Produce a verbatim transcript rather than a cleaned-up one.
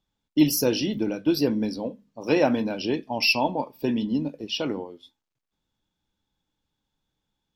Il s'agit de la deuxième maison, réaménagée en chambre féminine et chaleureuse.